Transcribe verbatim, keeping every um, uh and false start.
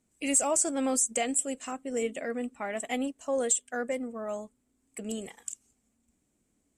It is also the most densely populated urban part of any Polish urban-rural gmina.